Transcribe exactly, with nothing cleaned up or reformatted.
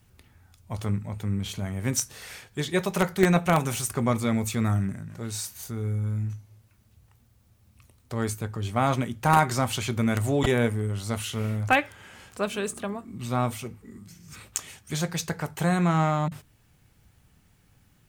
o tym, o tym myślenie. Więc wiesz, ja to traktuję naprawdę wszystko bardzo emocjonalnie. To jest... Yy... To jest jakoś ważne i tak zawsze się denerwuję, wiesz, zawsze... Tak? Zawsze jest trema? Zawsze. Wiesz, jakaś taka trema...